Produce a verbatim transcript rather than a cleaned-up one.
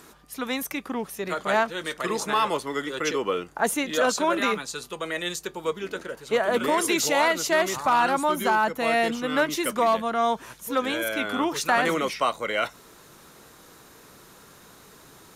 Slovenski kruh si rekel, ja? Kruh imamo, smo ga prej dobili. A si, ja, se verjamem se, zato pa meni niste povabili takrat. Ja, Kondi, še, še šparamo zate, nič izgovorov, slovenski kruh, štajerski. Poznanje v Pahoria.